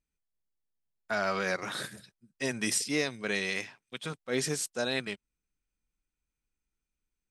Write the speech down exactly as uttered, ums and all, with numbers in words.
A ver, en diciembre, muchos países están en